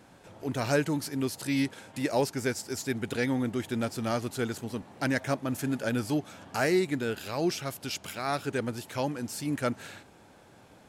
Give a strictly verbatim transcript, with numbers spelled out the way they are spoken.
Unterhaltungsindustrie, die ausgesetzt ist den Bedrängungen durch den Nationalsozialismus. Und Anja Kampmann findet eine so eigene, rauschhafte Sprache, der man sich kaum entziehen kann.